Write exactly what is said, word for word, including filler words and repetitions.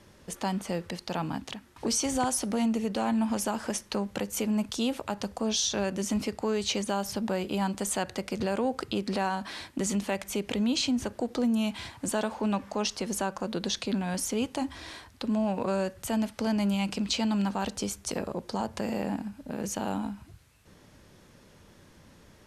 Дистанція півтора метри. Усі засоби індивідуального захисту працівників, а також дезінфікуючі засоби і антисептики для рук, і для дезінфекції приміщень закуплені за рахунок коштів закладу дошкільної освіти, тому це не вплине ніяким чином на вартість оплати за